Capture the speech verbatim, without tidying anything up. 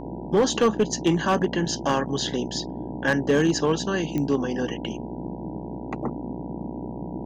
Most of its inhabitants are Muslims, and there is also a Hindu minority.